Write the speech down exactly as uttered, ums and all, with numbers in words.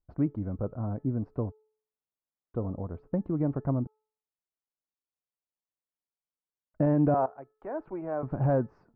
last week even, but uh, even still, still in order. So thank you again for coming. And uh, I guess we have had